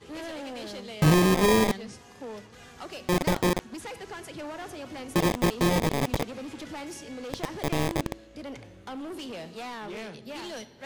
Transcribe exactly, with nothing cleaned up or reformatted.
Animation layer. Which is cool. Okay, now, besides the concert here, what else are your plans in Malaysia in the future? Do you have any future plans in Malaysia? I heard that you did an, a movie here. Yeah. Yeah. yeah.